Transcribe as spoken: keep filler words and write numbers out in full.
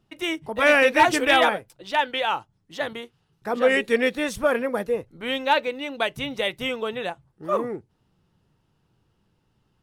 Iti. Ko ba ite kimbe. Jambi a. Jambi. Kamo ite ni ti sport ni ngwate. Binga ke ni ngwati njarti ngoni la.